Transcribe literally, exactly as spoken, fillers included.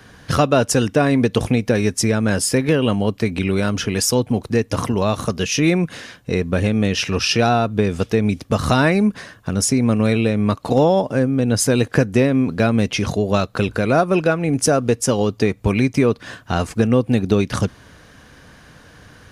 לך בעצלתיים בתוכנית היציאה מהסגר, למרות גילוים של עשרות מוקדי תחלואה חדשים, בהם שלושה בבתי מטבחיים. הנשיא עמנואל מקרו מנסה לקדם גם את שחרור הכלכלה, אבל גם נמצא בצרות פוליטיות. ההפגנות נגדו התחדשו.